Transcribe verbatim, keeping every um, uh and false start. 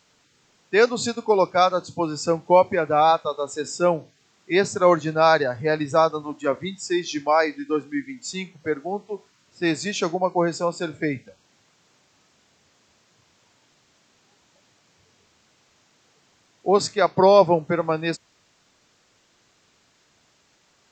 Tendo sido colocada à disposição cópia da ata da sessão extraordinária realizada no dia vinte e seis de maio de dois mil e vinte e cinco, pergunto se existe alguma correção a ser feita. Os que aprovam permaneçam